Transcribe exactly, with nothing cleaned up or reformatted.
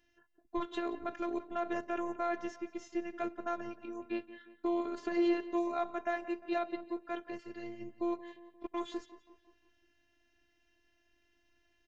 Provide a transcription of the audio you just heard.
कुछ मतलब उतना बेहतर होगा जिसकी किसी ने कल्पना नहीं की होगी। तो सही है, तो आप बताएंगे कि आप इनको कर कैसे रहे हैं, इनको प्रोसेस।